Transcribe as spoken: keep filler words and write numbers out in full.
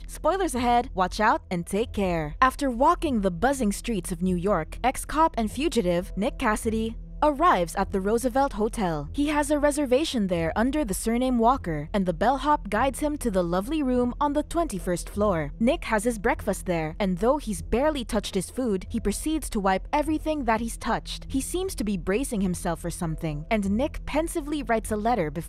Spoilers ahead, watch out and take care. After walking the buzzing streets of New York, ex-cop and fugitive Nick Cassidy arrives at the Roosevelt Hotel. He has a reservation there under the surname Walker, and the bellhop guides him to the lovely room on the twenty-first floor. Nick has his breakfast there, and though he's barely touched his food, he proceeds to wipe everything that he's touched. He seems to be bracing himself for something, and Nick pensively writes a letter before